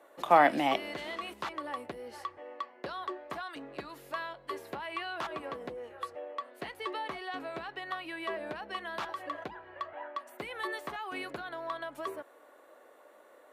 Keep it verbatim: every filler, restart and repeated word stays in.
card mat.